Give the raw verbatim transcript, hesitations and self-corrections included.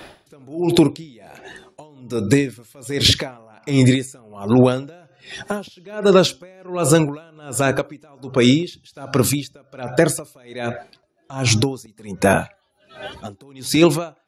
Istambul, Turquia, onde deve fazer escala em direção a Luanda, a chegada das pérolas angolanas à capital do país está prevista para terça-feira, às doze e trinta. António Silva,